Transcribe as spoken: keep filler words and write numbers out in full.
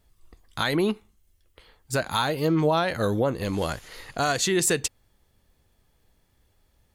Imy? Is that I M Y or one M Y? Uh, she just said...